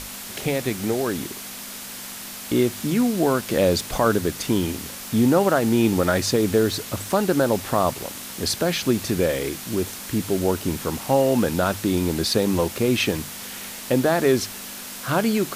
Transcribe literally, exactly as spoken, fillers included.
can't ignore you. If you work as part of a team, you know what I mean when I say there's a fundamental problem, especially today with people working from home and not being in the same location, and that is, how do you